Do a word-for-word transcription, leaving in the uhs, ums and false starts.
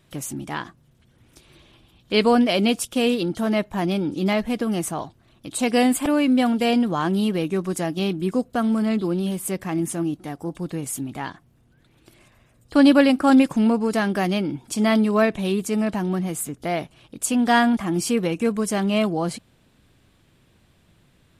밝혔습니다. 일본 엔에이치케이 인터넷판은 이날 회동에서 최근 새로 임명된 왕이 외교부장의 미국 방문을 논의했을 가능성이 있다고 보도했습니다. 토니 블링컨 미 국무부 장관은 지난 유월 베이징을 방문했을 때 칭강 당시 외교부장의 워싱